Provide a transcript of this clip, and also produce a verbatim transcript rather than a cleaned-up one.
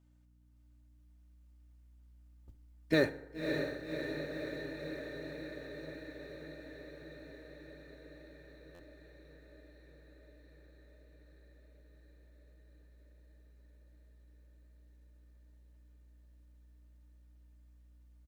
¿Qué?